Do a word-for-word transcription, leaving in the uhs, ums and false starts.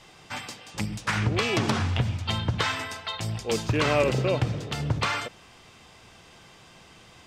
Очень хорошо.